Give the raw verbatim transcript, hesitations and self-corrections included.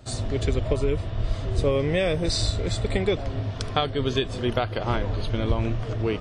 which is a positive. So um, yeah, it's it's looking good. How good was it to be back at home? It's been a long week.